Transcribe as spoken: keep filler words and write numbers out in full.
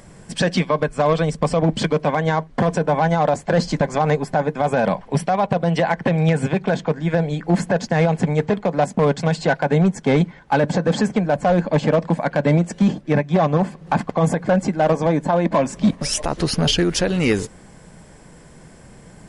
sprzeciw wobec założeń i sposobu przygotowania, procedowania oraz treści tzw. ustawy dwa zero. Ustawa ta będzie aktem niezwykle szkodliwym i uwsteczniającym nie tylko dla społeczności akademickiej, ale przede wszystkim dla całych ośrodków akademickich i regionów, a w konsekwencji dla rozwoju całej Polski. Status naszej uczelni jest